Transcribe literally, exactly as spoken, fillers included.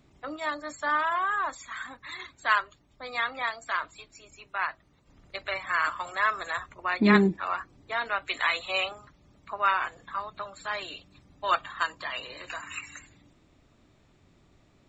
ต้องยางซะซะสามพยายามยางสามสิบ สี่สิบบาทได้ไปหาห้องน้ำอ่ะนะเพราะว่าย่านเฮาว่าย่านว่าเป็นไอแห้งเพราะว่าเฮาต้องใช้ปอดหายใจจ้ะ